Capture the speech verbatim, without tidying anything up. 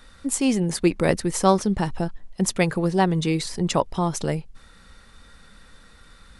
Season the sweetbreads with salt and pepper and sprinkle with lemon juice and chopped parsley.